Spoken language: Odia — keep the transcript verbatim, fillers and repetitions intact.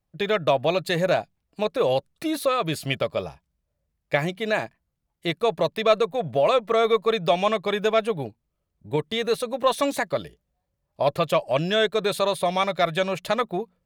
ଟିର ଡବଲ ଚେହେରା ମୋତେ ଅତିଶୟ ବିସ୍ମିତ କଲା, କାହିଁକି ନା ଏକ ପ୍ରତିବାଦକୁ ବଳ ପ୍ରୟୋଗ କରି ଦମନ କରିଦେବା ଯୋଗୁଁ ଗୋଟିଏ ଦେଶକୁ ପ୍ରଶଂସା କଲେ, ଅଥଚ ଅନ୍ୟ ଏକ ଦେଶର ସମାନ କାର୍ଯ୍ୟାନୁଷ୍ଠାନକୁ